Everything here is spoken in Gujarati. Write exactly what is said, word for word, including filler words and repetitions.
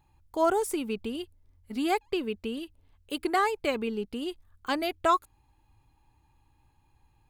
કોરોસીવીટી, રિએક્ટિવિટી, ઇગ્નાઇટેબીલિટી અને ટોક્સિસિટી